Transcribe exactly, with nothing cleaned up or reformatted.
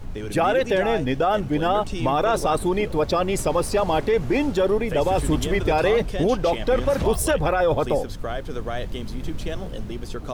જ્યારે તેણે નિદાન વિના મારા સાસુની ત્વચાની સમસ્યા માટે બિનજરૂરી દવા સૂચવી ત્યારે હું ડોક્ટર પર ગુસ્સે ભરાયો હતો.